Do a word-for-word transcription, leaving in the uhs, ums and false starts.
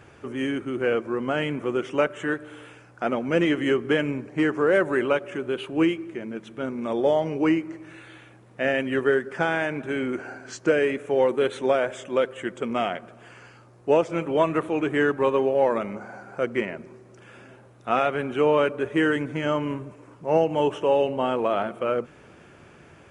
Of you who have remained for this lecture. I know many of you have been here for every lecture this week, and it's been a long week, and you're very kind to stay for this last lecture tonight. Wasn't it wonderful to hear Brother Warren again? I've enjoyed hearing him almost all my life. I've